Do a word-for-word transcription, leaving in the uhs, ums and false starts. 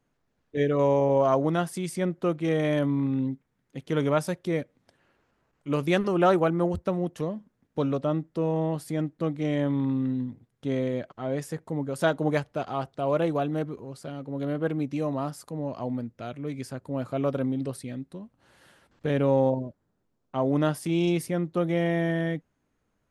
Pero aún así siento que... mm, es que lo que pasa es que los días doblados igual me gusta mucho, por lo tanto siento que, mm, que a veces como que, o sea, como que hasta, hasta ahora igual me, o sea, como que me he permitido más como aumentarlo y quizás como dejarlo a tres mil doscientos, pero aún así siento que,